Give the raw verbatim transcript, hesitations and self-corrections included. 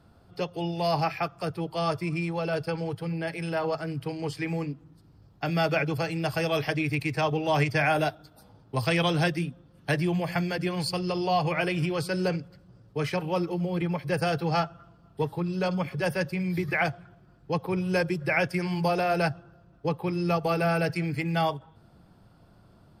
اتقوا الله حق تقاته ولا تموتن إلا وأنتم مسلمون. أما بعد، فإن خير الحديث كتاب الله تعالى، وخير الهدي هدي محمد صلى الله عليه وسلم، وشر الأمور محدثاتها، وكل محدثة بدعة، وكل بدعة ضلالة، وكل ضلالة في النار.